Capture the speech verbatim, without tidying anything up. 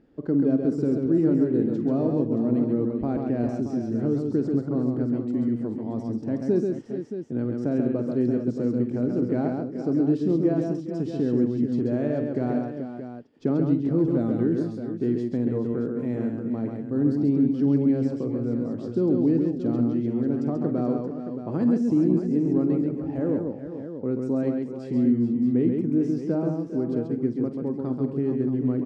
Welcome to episode three hundred twelve of the Running Rogue podcast. This is your host, Chris McClung, coming to you from Austin, Texas. And I'm excited about today's episode because I've got some additional guests to share with you today. I've got John G co-founders, Dave Spandorfer and Mike Bernstein, joining us. Both of them are still with John G, and we're going to talk about behind the scenes in running apparel. What it's like to make this stuff, which I think is much more complicated than you might